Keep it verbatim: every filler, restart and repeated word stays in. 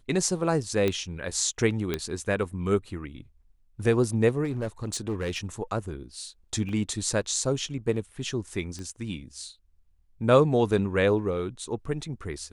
In a civilization as strenuous as that of Mercury, there was never enough consideration for others to lead to such socially beneficial things as these. No more than railroads or printing presses.